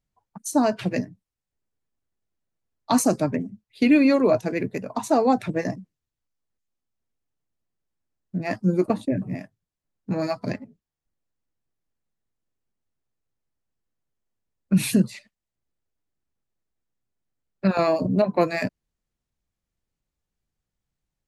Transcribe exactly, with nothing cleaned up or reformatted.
朝は食べない。朝食べない。昼、夜は食べるけど、朝は食べない。ね、難しいよね。もうなんかね、うん、なんかね、